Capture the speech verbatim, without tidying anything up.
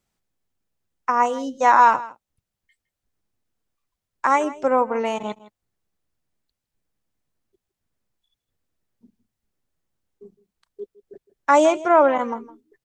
ahí ya hay problemas. Ahí hay problemas.